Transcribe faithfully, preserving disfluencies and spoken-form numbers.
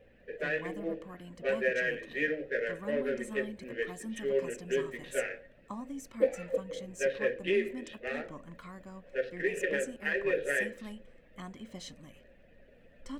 Weather reporting to package handling, the runway design to the presence of a customs office. All these parts and functions support the movement of people and cargo through this busy airport safely and efficiently.